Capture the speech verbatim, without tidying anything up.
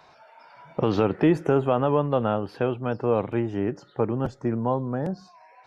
Els artistes van abandonar els seus mètodes rígids per un estil molt més